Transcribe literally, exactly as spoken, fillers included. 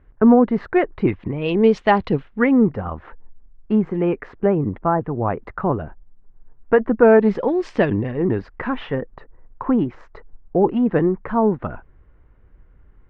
A more descriptive name is that of ringdove, easily explained by the white collar. But the bird is also known as cushat, queast, or even culver.